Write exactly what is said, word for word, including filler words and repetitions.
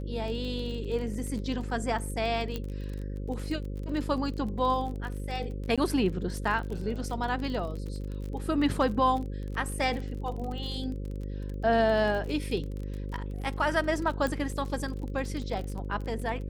E aí eles decidiram fazer a série. O filme foi muito bom, a série... Tem os livros, tá? Os livros são maravilhosos. O filme foi bom, a série ficou ruim. Uh, enfim, é quase a mesma coisa que eles estão fazendo com o Percy Jackson. Apesar